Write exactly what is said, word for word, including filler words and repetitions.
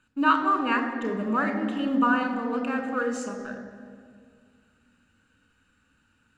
Not long after, the marten came by on the lookout for his supper.